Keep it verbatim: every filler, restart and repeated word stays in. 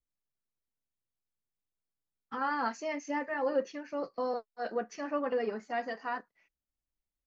啊，《仙剑奇侠传》我有听说，呃，我听说过这个游戏，而且它